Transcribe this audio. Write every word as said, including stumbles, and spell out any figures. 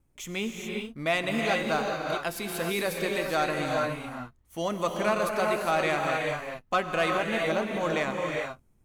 ਕਸ਼ਮੀ, ਮੈਂ ਨਹੀਂ ਲੱਗਦਾ ਕਿ ਅਸੀਂ ਸਹੀ ਰਸਤੇ 'ਤੇ ਜਾ ਰਹੇ ਹਾਂ। ਫੋਨ ਵੱਖਰਾ ਰਸਤਾ ਦਿਖਾ ਰਿਹਾ ਹੈ ਪਰ ਡਰਾਈਵਰ ਨੇ ਗਲਤ ਮੋੜ ਲਿਆ।